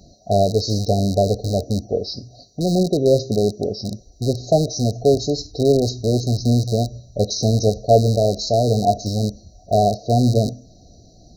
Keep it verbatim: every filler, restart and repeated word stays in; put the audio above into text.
Uh, this is done by the conducting portion. And then into the respiratory portion. The function, of course, is clear respiration, which means the exchange of carbon dioxide and oxygen uh, from the